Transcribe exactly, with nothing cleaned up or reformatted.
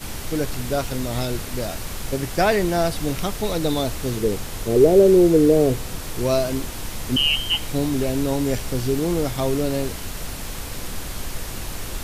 كلها تتداخل مع هالبيئة، فبالتالي الناس من حقهم عندما يختزلوا، ولا نلوم الناس وهم لأنهم يختزلون ويحاولون